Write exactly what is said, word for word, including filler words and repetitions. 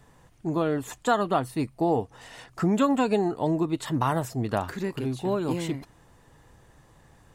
걸 숫자로도 알 수 있고 긍정적인 언급이 참 많았습니다. 그랬겠죠. 그리고 역시 예.